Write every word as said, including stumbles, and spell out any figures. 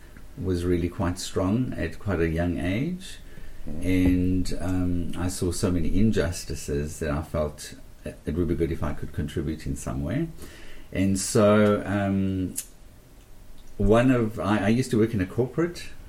was really quite strong at quite a young age. And um, I saw so many injustices that I felt it would be good if I could contribute in some way. And so um, one of I, I used to work in a corporate